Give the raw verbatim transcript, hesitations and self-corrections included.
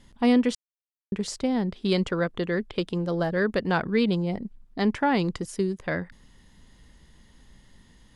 I under understand, he interrupted her, taking the letter but not reading it, and trying to soothe her.